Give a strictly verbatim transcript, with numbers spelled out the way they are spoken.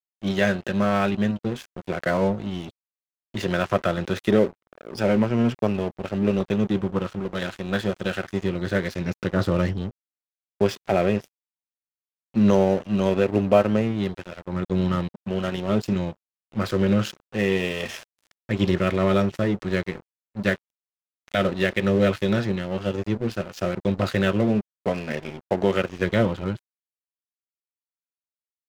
Y ya en tema alimentos, pues la cago y, y se me da fatal. Entonces quiero saber más o menos cuando, por ejemplo, no tengo tiempo, por ejemplo, para ir al gimnasio, hacer ejercicio, lo que sea, que es en este caso ahora mismo, pues a la vez no, no derrumbarme y empezar a comer como, una, como un animal, sino más o menos eh, equilibrar la balanza y pues ya que, ya claro, ya que no voy al gimnasio ni hago ejercicio, pues a saber compaginarlo con, con el poco ejercicio que hago, ¿sabes?